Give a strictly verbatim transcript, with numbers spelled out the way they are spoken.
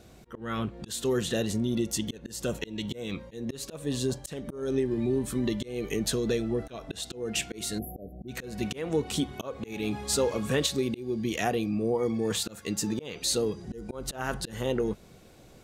around the storage that is needed to get this stuff in the game, and this stuff is just temporarily removed from the game until they work out the storage space and stuff, because the game will keep updating, so eventually they will be adding more and more stuff into the game, so they're going to have to handle